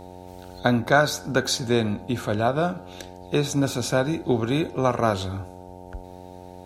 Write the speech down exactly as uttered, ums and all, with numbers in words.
En cas d'accident i fallada, és necessari obrir la rasa.